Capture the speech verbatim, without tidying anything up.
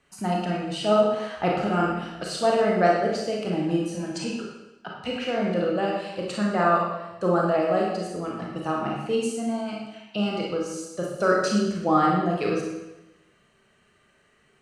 Night during the show, I put on a sweater and red lipstick and I made someone take a picture and da da da. It turned out the one that I liked is the one like without my face in it, and it was the thirteenth one, like it was